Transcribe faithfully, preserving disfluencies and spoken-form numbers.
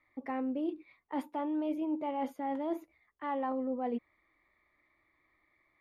en canvi, estan més interessades a la globalització.